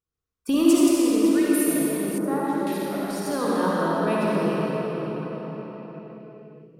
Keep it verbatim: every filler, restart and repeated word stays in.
The industry is recent and statutes are still not well regulated.